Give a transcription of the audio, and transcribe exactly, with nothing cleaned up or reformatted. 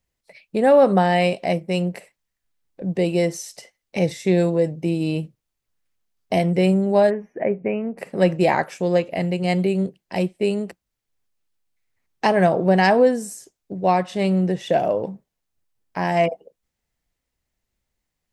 You know what my, I think, biggest issue with the ending was, I think, like the actual like ending ending, I think, I don't know, when I was watching the show, I